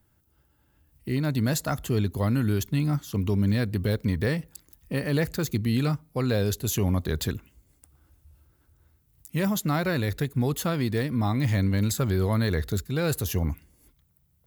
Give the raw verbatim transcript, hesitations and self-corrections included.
En af de mest aktuelle grønne løsninger, som dominerer debatten i dag, er elektriske biler og ladestationer dertil. Her hos Schneider Electric modtager vi i dag mange henvendelser vedrørende elektriske ladestationer.